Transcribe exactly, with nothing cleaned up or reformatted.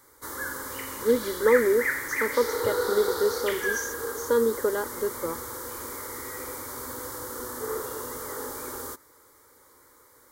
Rue du Blanc-Mur, cinquante-quatre mille deux cent dix Saint-Nicolas-de-Port.